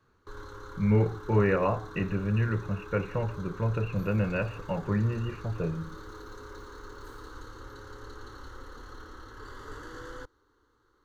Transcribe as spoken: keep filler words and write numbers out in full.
Mo'orea est devenu le principal centre de plantation d'ananas en Polynésie française.